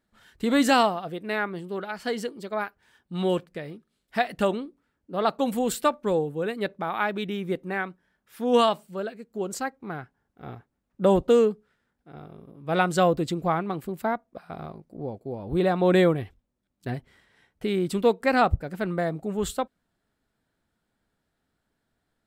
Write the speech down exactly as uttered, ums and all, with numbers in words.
Thì bây giờ ở Việt Nam chúng tôi đã xây dựng cho các bạn một cái hệ thống, đó là Kung Fu Stop Pro với lại Nhật báo i bê đê Việt Nam, phù hợp với lại cái cuốn sách mà à, đầu tư à, và làm giàu từ chứng khoán bằng phương pháp à, của của William O'Neill này. Đấy. Thì chúng tôi kết hợp cả cái phần mềm Kung Fu Stop